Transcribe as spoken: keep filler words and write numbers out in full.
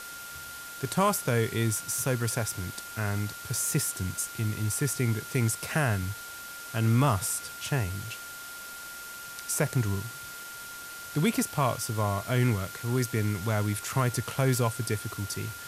The task, though, is sober assessment and persistence in insisting that things can and must change. Second rule. The weakest parts of our own work have always been where we've tried to close off a difficulty